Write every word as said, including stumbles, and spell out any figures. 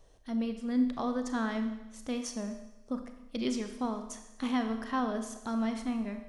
I made lint all the time. Stay, sir. Look, it is your fault. I have a callus on my finger.